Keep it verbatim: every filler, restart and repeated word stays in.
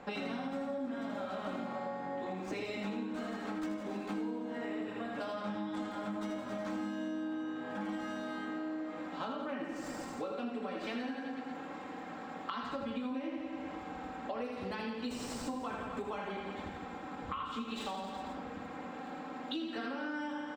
तुमसे तुमको है बताना। Hello friends, welcome to my channel. आज का वीडियो में और एक नाइंटीज़ सुपर डुपर हिट आशिकी सॉन्ग। ये गाना